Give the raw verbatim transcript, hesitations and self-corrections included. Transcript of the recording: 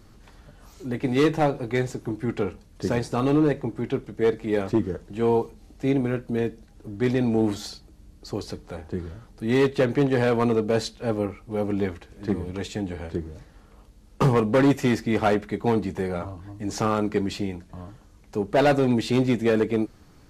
लेकिन ये था अगेंस्ट कंप्यूटर। साइंसदानों ने एक कंप्यूटर प्रिपेयर किया जो तीन मिनट में बिलियन मूव्स सोच सकता है। ठीक है। तो ये चैंपियन जो है one of the best ever who ever lived, Russian जो है। ठीक है। और बड़ी थी इसकी हाइप के कौन जीतेगा, इंसान के मशीन। तो पहला तो मशीन जीत गया, लेकिन